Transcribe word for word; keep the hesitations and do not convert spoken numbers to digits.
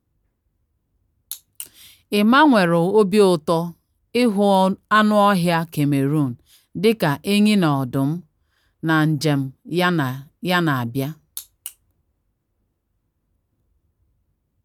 Emma nwere obi ụtọ ịhụ anụ ọhịa Cameroon dịka enyi na ọdụm na njem ya na-abịa.